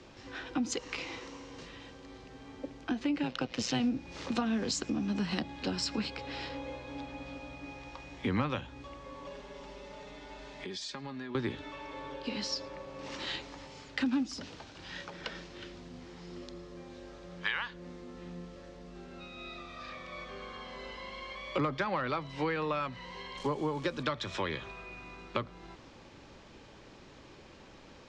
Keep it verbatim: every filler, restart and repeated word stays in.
I'm sick. I think I've got the same virus that my mother had last week. Your mother? Is someone there with you? Yes. Come home, son. Vera? Look, don't worry, love. We'll, uh, we'll, we'll get the doctor for you. Look.